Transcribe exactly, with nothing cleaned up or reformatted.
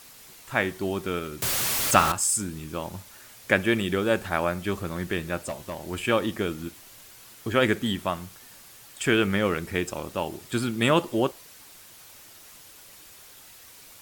太多的杂事，你知道吗？感觉你留在台湾就很容易被人家找到。我需要一个，我需要一个地方，确认没有人可以找得到我，就是没有我。